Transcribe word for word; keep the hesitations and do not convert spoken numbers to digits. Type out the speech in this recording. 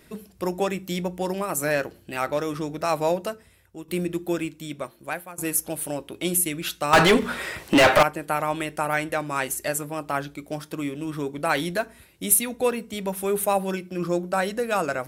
pro Coritiba por um a zero, né? Agora é o jogo da volta. O time do Coritiba vai fazer esse confronto em seu estádio, né, para tentar aumentar ainda mais essa vantagem que construiu no jogo da ida. E se o Coritiba foi o favorito no jogo da ida, galera,